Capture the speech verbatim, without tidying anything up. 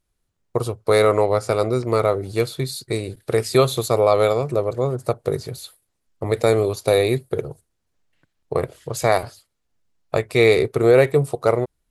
Por supuesto, pero Nueva Zelanda es maravilloso y, s- y precioso, o sea, la verdad, la verdad está precioso. A mí también me gustaría ir, pero bueno, o sea, hay que, primero hay que enfocarnos.